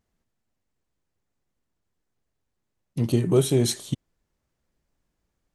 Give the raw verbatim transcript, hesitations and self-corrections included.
Ok, bah c'est ce qui...